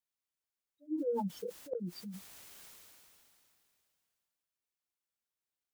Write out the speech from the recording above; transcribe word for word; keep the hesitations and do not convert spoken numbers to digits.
真的要手做一下。